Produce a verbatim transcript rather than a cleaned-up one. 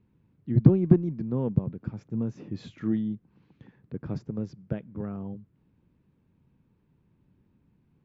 You don't even need to know about the customer's history, the customer's background.